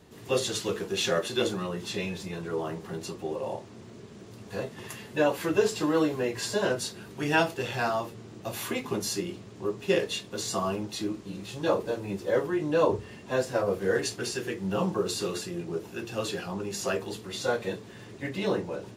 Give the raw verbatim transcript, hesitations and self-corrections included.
let's just look at the sharps. It doesn't really change the underlying principle at all. Okay? Now, for this to really make sense, we have to have a frequency or pitch assigned to each note. That means every note has to have a very specific number associated with it that tells you how many cycles per second you're dealing with.